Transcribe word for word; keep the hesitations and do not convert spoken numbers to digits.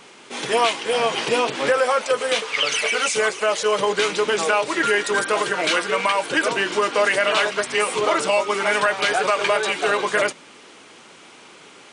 Yo, yo, yo, Deli Hunter, man. This is S F Show, hold Deli Joe Bitches out. What you doing to and stuff? I came on West in the mouth. He's a big wheel, thought he had a license, but still. What his heart wasn't in the right place. About about G three, what kind of.